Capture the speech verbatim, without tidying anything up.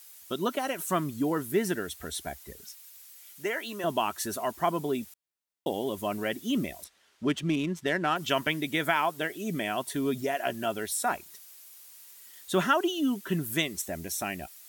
but look at it from your visitors' perspectives. Their email boxes are probably full of unread emails, which means they're not jumping to give out their email to yet another site. So how do you convince them to sign up?